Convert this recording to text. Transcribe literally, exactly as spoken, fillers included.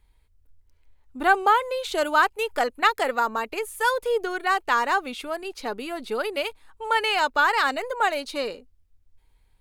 બ્રહ્માંડની શરૂઆતની કલ્પના કરવા માટે સૌથી દૂરના તારાવિશ્વોની છબીઓ જોઈને મને અપાર આનંદ મળે છે.